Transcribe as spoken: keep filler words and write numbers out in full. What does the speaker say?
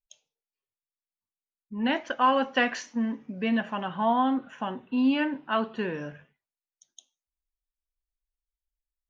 Net alle teksten binne fan 'e hân fan ien auteur.